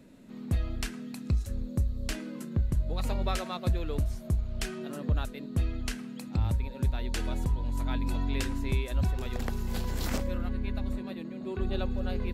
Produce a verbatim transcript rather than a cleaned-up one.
Bukas ng umaga mga ka-Jologs, ano na po natin, uh, tingin ulit tayo bukas kung sakaling mag-clearing si, ano, si Mayon. Pero nakikita ko si Mayon, yung dulo niya lang po nakikita.